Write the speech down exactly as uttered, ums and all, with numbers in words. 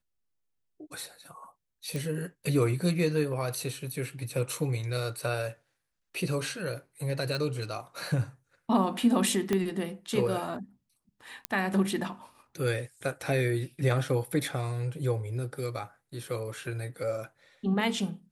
我想想啊，其实有一个乐队的话，其实就是比较出名的，在披头士，应该大家都知道。哦，披头士，对对对，这对个大家都知道。对，他他有两首非常有名的歌吧，一首是那个 Imagine。